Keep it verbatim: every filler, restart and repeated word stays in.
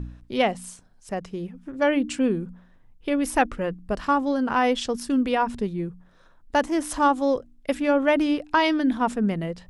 "Yes," said he, "very true. Here we separate, but Havel and I shall soon be after you. That is, Havel, if you are ready, I am in half a minute."